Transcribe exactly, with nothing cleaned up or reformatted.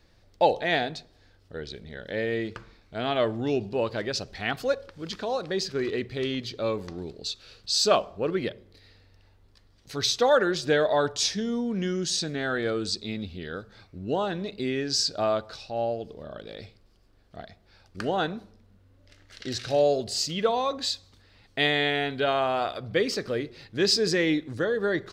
Oh, and, where is it in here? A, not a rule book, I guess a pamphlet, would you call it? Basically a page of rules. So, what do we get? For starters, there are two new scenarios in here. One is uh, called, where are they? All right. One is called Sea Dogs. And uh, basically, this is a very, very